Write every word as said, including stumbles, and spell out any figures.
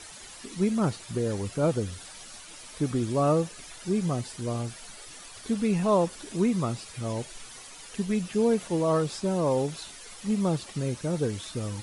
we must bear with others. To be loved, we must love. To be helped, we must help. To be joyful ourselves, we must make others so.